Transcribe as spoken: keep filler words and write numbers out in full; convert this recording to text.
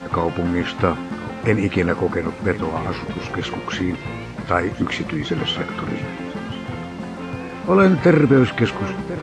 kaupungista. En ikinä kokenut vetoa asutuskeskuksiin tai yksityiselle sektorille. Olen terveyskeskus